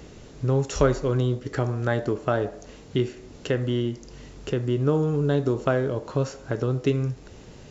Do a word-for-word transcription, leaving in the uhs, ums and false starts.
no choice only become nine to five. If can be can be no nine to five of course I don't think